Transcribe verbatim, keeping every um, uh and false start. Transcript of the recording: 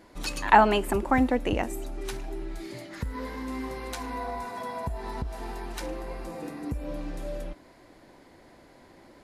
I will make some corn tortillas.